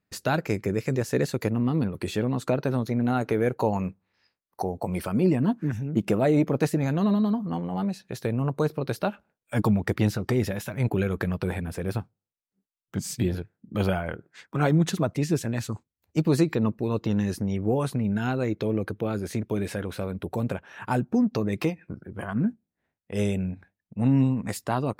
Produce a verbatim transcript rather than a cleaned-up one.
estar, que, que dejen de hacer eso, que no mamen, lo que hicieron los cárteles no tiene nada que ver con, con, con mi familia, ¿no? Uh-huh. Y que vaya y proteste y digan, no, no, no, no, no, no, no mames, este, no, no puedes protestar. Como que piensa, ok, o sea, está bien culero que no te dejen hacer eso. Pues sí, eso, o sea... Bueno, hay muchos matices en eso. Y pues sí, que no, no tienes ni voz ni nada y todo lo que puedas decir puede ser usado en tu contra. Al punto de que, ¿verdad? En un estado